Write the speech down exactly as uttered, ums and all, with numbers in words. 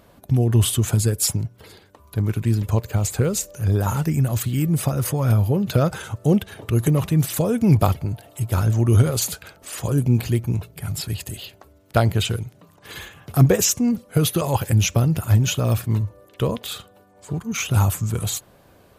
Modus zu versetzen. Damit du diesen Podcast hörst, lade ihn auf jeden Fall vorher runter und drücke noch den Folgen-Button, egal wo du hörst. Folgen klicken, ganz wichtig. Dankeschön. Am besten hörst du auch entspannt einschlafen, dort, wo du schlafen wirst.